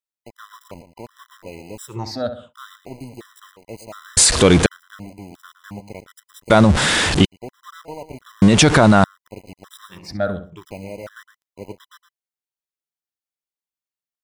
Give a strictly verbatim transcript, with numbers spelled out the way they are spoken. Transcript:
ktorý stranu nečaká na Smeru.